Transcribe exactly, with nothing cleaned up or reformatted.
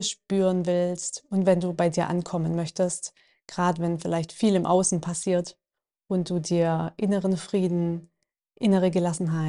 spüren willst und wenn du bei dir ankommen möchtest, gerade wenn vielleicht viel im Außen passiert und du dir inneren Frieden, innere Gelassenheit